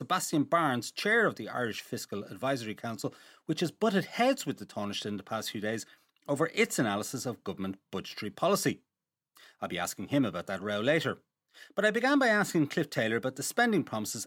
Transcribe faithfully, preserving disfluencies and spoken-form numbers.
Sebastian Barnes, chair of the Irish Fiscal Advisory Council, which has butted heads with the Taoiseach in the past few days over its analysis of government budgetary policy. I'll be asking him about that row later. But I began by asking Cliff Taylor about the spending promises